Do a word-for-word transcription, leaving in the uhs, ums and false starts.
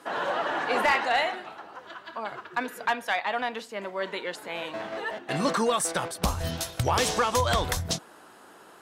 Is that good? Or, I'm, I'm sorry, I don't understand a word that you're saying. And look who else stops by. Wise Bravo Elder.